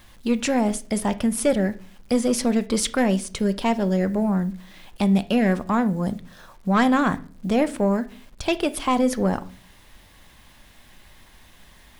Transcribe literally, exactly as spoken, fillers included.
Your dress, as I consider, is a sort of disgrace to a cavalier born, and the heir of Arnwood. Why not, therefore, take its hat as well?"